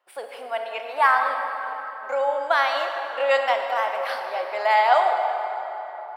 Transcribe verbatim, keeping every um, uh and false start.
สื่อพิมพ์วันนี้หรือยังรู้ไหมเรื่องนั้นกลายเป็นข่าวใหญ่ไปแล้ว